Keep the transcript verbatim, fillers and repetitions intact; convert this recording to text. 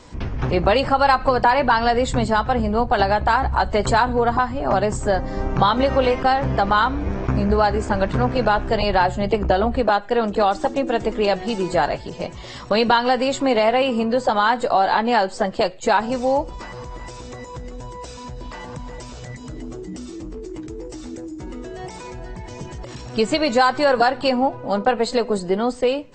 ये बड़ी खबर आपको बता रहे बांग्लादेश में, जहां पर हिंदुओं पर लगातार अत्याचार हो रहा है और इस मामले को लेकर तमाम हिंदुवादी संगठनों की बात करें, राजनीतिक दलों की बात करें, उनकी ओर से अपनी प्रतिक्रिया भी दी जा रही है। वहीं बांग्लादेश में रह रहे हिंदू समाज और अन्य अल्पसंख्यक, चाहे वो किसी भी जाति और वर्ग के हों, उन पर पिछले कुछ दिनों से